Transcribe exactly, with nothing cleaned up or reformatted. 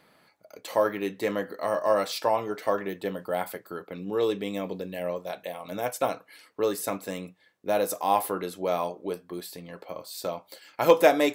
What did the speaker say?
targeted demo or, or a stronger targeted demographic group, and really being able to narrow that down. And that's not really something that is offered as well with boosting your posts. So I hope that makes